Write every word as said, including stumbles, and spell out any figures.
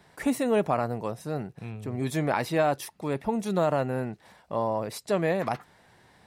쾌승을 바라는 것은 음. 좀 요즘에 아시아 축구의 평준화라는 어, 시점에 맞